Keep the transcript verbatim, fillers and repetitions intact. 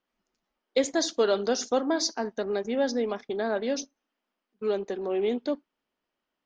Estas fueron dos formas alternativas de imaginar a Dios durante el movimiento